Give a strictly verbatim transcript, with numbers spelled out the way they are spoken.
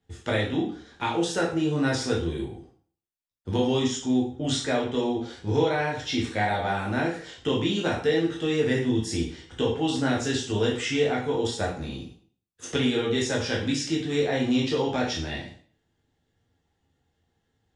vpredu a ostatní ho nasledujú. Vo vojsku, u skautov, v horách či v karavánach to býva ten, kto je vedúci, kto pozná cestu lepšie ako ostatní. V prírode sa však vyskytuje aj niečo opačné.